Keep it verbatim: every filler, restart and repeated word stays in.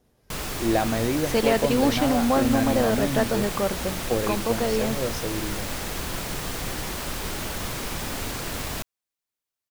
La medida se le atribuyen un buen número de retratos de corte, con poca evidencia.